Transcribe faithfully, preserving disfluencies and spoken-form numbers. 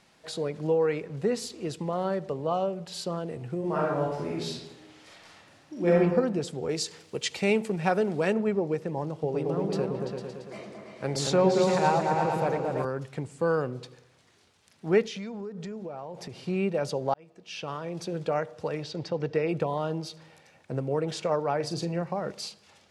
excellent glory, "This is my beloved Son in whom I am well pleased." When we heard this voice, which came from heaven when we were with him on the holy mountain. And so we have the prophetic word confirmed, which you would do well to heed as a light that shines in a dark place until the day dawns and the morning star rises in your hearts.